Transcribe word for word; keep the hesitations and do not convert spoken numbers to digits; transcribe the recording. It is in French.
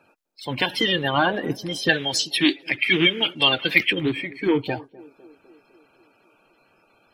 Son quartier général est initialement situé à Kurume dans la préfecture de Fukuoka.